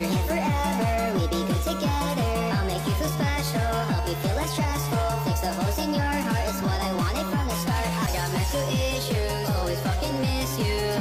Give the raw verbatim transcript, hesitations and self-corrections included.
forever, we be good together. I'll make you feel special, help you feel less stressful, fix the holes in your heart, it's what I wanted from the start. I got mental issues, always fucking miss you.